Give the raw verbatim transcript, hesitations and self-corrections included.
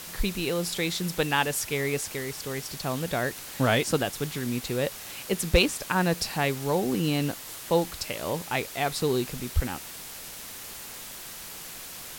creepy illustrations, but not as scary as scary stories to tell in the dark. Right. So that's what drew me to it. It's based on a Tyrolean folk tale. I absolutely could be pronounced.